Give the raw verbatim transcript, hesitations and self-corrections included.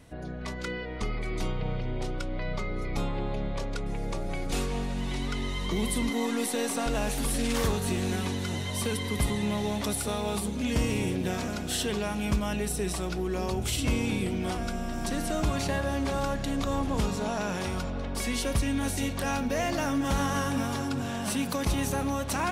Uthumbulu sesalahla usiyothina sesiphuthuma wonke sawazi ukulinda shelanga imali sesabula ukushima thetha kuhlebe ndoda inkomo zayo sisho thina siqambela manga sikhothisa ngothando